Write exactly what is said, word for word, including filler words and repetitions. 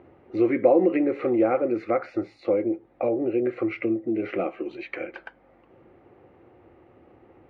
So wie Baumringe von Jahren des Wachsens zeugen Augenringe von Stunden der Schlaflosigkeit.